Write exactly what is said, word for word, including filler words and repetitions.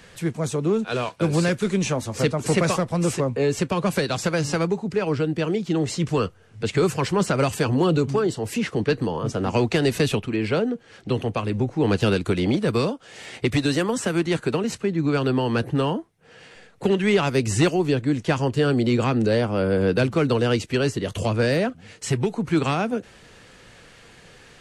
tu es point surdose. Alors, donc euh, vous n'avez plus qu'une chance en fait. Il ne faut pas, pas se faire prendre deux fois. Euh, c'est pas encore fait. Alors ça va, ça va beaucoup plaire aux jeunes permis qui n'ont que six points. Parce que eux, franchement, ça va leur faire moins de points, ils s'en fichent complètement. Hein. Ça n'aura aucun effet sur tous les jeunes, dont on parlait beaucoup en matière d'alcoolémie d'abord. Et puis deuxièmement, ça veut dire que dans l'esprit du gouvernement maintenant, conduire avec zéro virgule quarante et un milligrammes d'air, euh, d'alcool dans l'air expiré, c'est-à-dire trois verres, c'est beaucoup plus grave